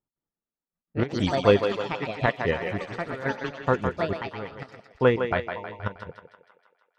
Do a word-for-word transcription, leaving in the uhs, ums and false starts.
Ricky played Detective, whose partner played by Hunter.